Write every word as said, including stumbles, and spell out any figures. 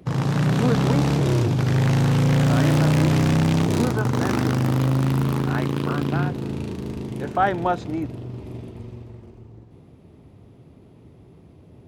Who is weak? I am not weak. Who is offended? I burn not. If I must need